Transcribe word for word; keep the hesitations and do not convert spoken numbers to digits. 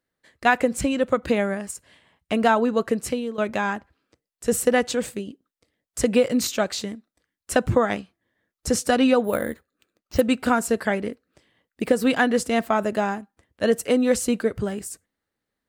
God, continue to prepare us. And God, we will continue, Lord God, to sit at your feet, to get instruction, to pray, to study your word, to be consecrated, because we understand, Father God, that it's in your secret place